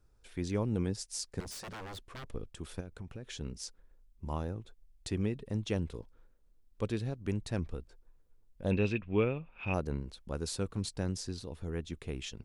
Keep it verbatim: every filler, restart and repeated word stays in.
physiognomists consider as proper to fair complexions, mild, timid, and gentle, but it had been tempered, and as it were hardened by the circumstances of her education.